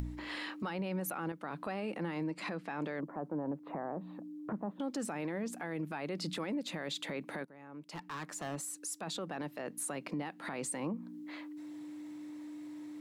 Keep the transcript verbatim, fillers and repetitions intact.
My name is Anna Brockway, and I am the co-founder and president of Cherish. Professional designers are invited to join the Cherish Trade Program to access special benefits like net pricing,